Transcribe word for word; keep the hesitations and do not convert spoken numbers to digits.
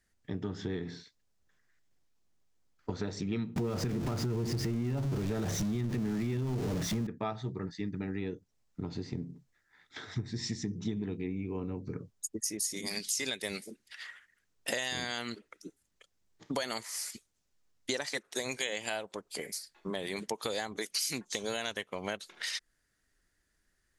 Entonces, o sea, si bien puedo hacer que pase dos veces seguidas, pero ya a la siguiente me briedo, o a la siguiente paso, pero a la siguiente me briedo. No sé si, no sé si se entiende lo que digo o no, pero Sí, sí, sí, sí lo entiendo. sí. Em, bueno, vieras que tengo que dejar porque me dio un poco de hambre. Tengo ganas de comer.